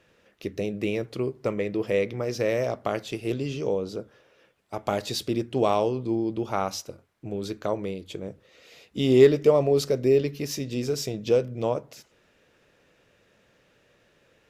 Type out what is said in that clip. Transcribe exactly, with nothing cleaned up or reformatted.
que tem dentro também do reggae, mas é a parte religiosa, a parte espiritual do, do Rasta, musicalmente, né? E ele tem uma música dele que se diz assim, Judge not